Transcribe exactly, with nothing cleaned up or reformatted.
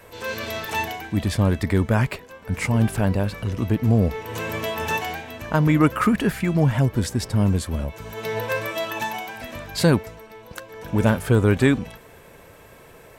We decided to go back and try and find out a little bit more. And we recruit a few more helpers this time as well. So, without further ado,